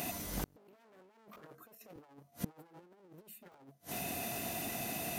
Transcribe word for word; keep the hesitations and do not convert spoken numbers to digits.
Rien n'a même que le précédent, dans un domaine différent.